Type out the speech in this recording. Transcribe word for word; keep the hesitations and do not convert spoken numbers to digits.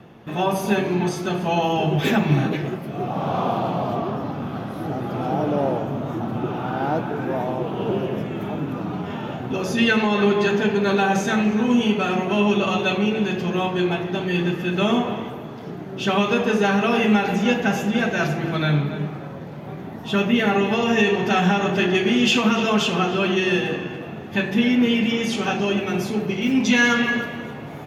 قاسم مصطفى محمد لا سيما الحجة ابن الحسن روحي بأرواح العالمين لتراب مقدم الفدا شهادت زهرای مرضیه تسلیت عرض میکنم. شادی ارواح مطهر و طیبه شهدا، شهدای خطه نیریز، شهدای منسوب به این جمع